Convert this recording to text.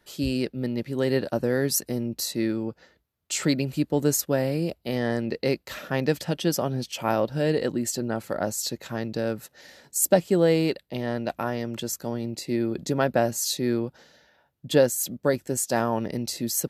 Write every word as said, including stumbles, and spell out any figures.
He manipulated others into treating people this way, and it kind of touches on his childhood, at least enough for us to kind of speculate, and I am just going to do my best to just break this down into